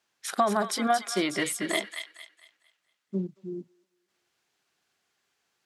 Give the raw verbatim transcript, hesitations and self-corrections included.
そう、まちまちですね。うんうん。